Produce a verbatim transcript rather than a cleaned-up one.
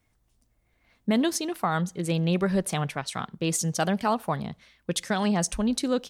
Mendocino Farms is a neighborhood sandwich restaurant based in Southern California, which currently has twenty-two locations